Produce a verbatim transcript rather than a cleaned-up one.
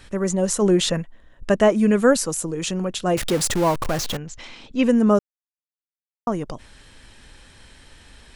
There is no solution, but that universal solution which life gives to all questions, even the most valuable.